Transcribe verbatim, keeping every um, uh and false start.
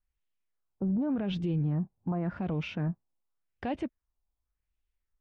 С днем рождения, моя хорошая. Катя